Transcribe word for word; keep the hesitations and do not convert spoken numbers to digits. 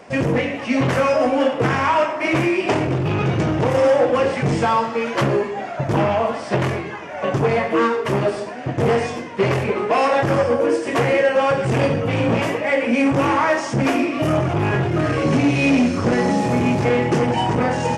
You think you know about me? Oh, what you saw me do all say, and where I was yesterday. All I know was today the Lord took me in and He washed me. He cleansed me in His precious